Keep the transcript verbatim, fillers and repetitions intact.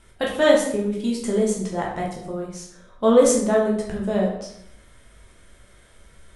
At first he refused to listen to that better voice, or listened only to pervert.